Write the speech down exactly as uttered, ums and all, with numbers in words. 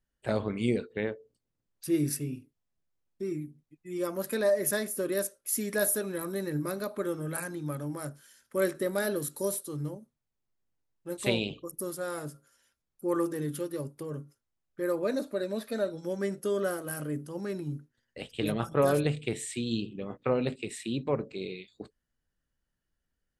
Estados Unidos, creo. Sí, sí. Sí, digamos que la- esas historias sí las terminaron en el manga, pero no las animaron más. Por el tema de los costos, ¿no? Fueron como muy Sí, costosas por los derechos de autor. Pero bueno, esperemos que en algún momento la, la retomen y es que lo sería más probable es fantástico. que sí, lo más probable es que sí, porque